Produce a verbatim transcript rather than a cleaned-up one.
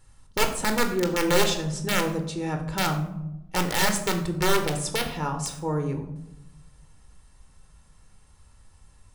Let some of your relations know that you have come, and ask them to build a sweat house for you.